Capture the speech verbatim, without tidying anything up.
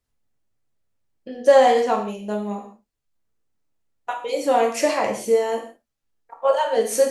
嗯，再来一个小明的吗？小明喜欢吃海鲜，然后他每次